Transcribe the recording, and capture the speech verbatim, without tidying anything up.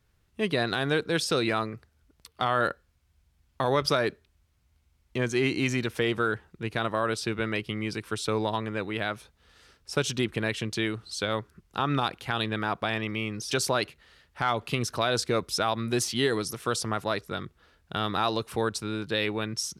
Again, and they're they're still young. Our our website, you know, it's e- easy to favor the kind of artists who've been making music for so long and that we have such a deep connection to. So I'm not counting them out by any means. Just like how King's Kaleidoscope's album this year was the first time I've liked them. Um, I'll look forward to the day when